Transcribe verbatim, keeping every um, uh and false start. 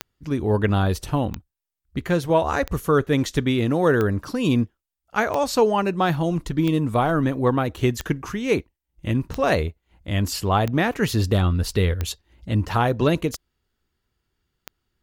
organized home. Because while I prefer things to be in order and clean, I also wanted my home to be an environment where my kids could create and play and slide mattresses down the stairs and tie blankets